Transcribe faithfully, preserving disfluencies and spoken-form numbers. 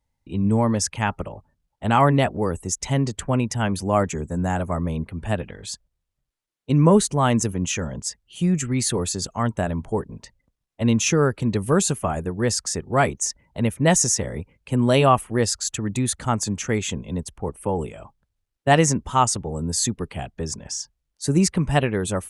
enormous capital, and our net worth is ten to twenty times larger than that of our main competitors. In most lines of insurance, huge resources aren't that important. An insurer can diversify the risks it writes and, if necessary, can lay off risks to reduce concentration in its portfolio. That isn't possible in the supercat business. So these competitors are